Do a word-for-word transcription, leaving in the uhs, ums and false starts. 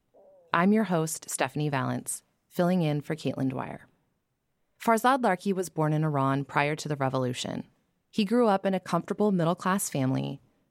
I'm your host, Stephanie Valance, filling in for Caitlin Dwyer. Farzad Larki was born in Iran prior to the revolution. He grew up in a comfortable middle-class family,